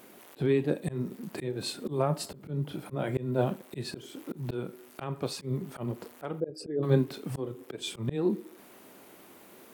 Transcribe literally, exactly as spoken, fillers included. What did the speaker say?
Tweede en tevens laatste punt van de agenda is er de aanpassing van het arbeidsreglement voor het personeel.